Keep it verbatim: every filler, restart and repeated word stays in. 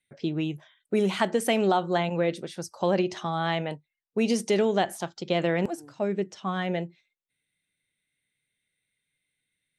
We we had the same love language, which was quality time, and we just did all that stuff together. And it was COVID time, and